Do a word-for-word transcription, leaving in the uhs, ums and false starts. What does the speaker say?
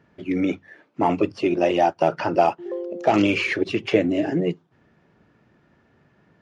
渔民忙不进来呀的看到刚你熟悉这呢，那